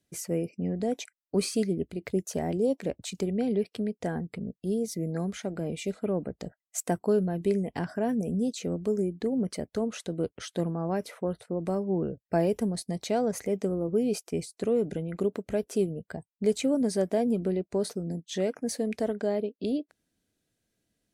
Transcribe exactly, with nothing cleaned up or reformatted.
из своих неудач усилили прикрытие Аллегро четырьмя легкими танками и звеном шагающих роботов. С такой мобильной охраной нечего было и думать о том, чтобы штурмовать форт в лобовую, поэтому сначала следовало вывести из строя бронегруппу противника, для чего на задание были посланы Джек на своем Таргаре и